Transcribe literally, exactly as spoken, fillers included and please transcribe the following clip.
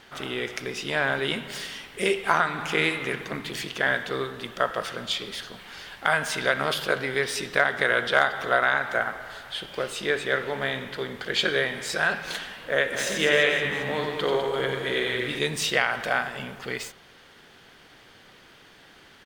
ecclesiali e anche del pontificato di Papa Francesco. Anzi, la nostra diversità, che era già acclarata su qualsiasi argomento in precedenza, eh, si è molto eh, evidenziata in questo.